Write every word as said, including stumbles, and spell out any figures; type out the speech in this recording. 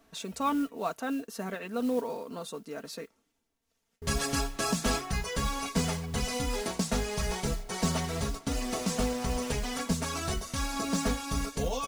Washington waa tan Sahar Cidla Nuur oo noo soo diyaarisay.